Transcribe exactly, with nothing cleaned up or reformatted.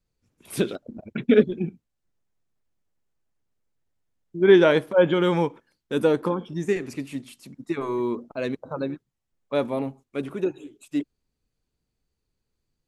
Désolé, j'arrive pas à dire le mot. Attends, comment tu disais? Parce que tu, tu, tu mettais au, à la mi- fin de la mi- Ouais, pardon. Bah, du coup, toi, tu tu t'es